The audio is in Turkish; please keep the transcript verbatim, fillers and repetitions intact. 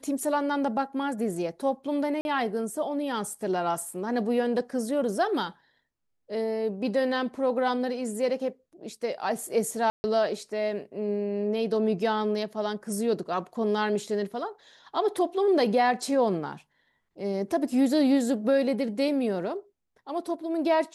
timsel anlamda bakmaz diziye. Toplumda ne yaygınsa onu yansıtırlar aslında. Hani bu yönde kızıyoruz ama e, bir dönem programları izleyerek hep işte Es- Esra'la işte m, neydi o Müge Anlı'ya falan kızıyorduk. Abi konular mı işlenir falan. Ama toplumun da gerçeği onlar. E, tabii ki yüzde yüzlük böyledir demiyorum. Ama toplumun gerçeği